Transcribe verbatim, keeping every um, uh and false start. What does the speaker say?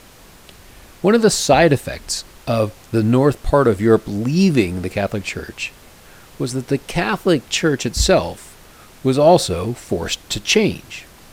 One of the side effects of the north part of Europe leaving the Catholic Church was that the Catholic Church itself was also forced to change.